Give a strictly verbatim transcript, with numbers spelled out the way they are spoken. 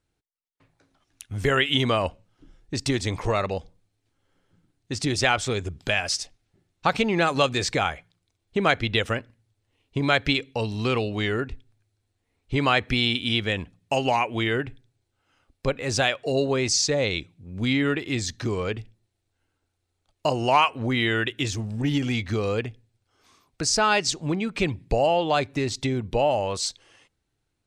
Very emo. This dude's incredible. This dude's absolutely the best. How can you not love this guy? He might be different. He might be a little weird. He might be even a lot weird. But as I always say, weird is good. A lot weird is really good. Besides, when you can ball like this dude balls,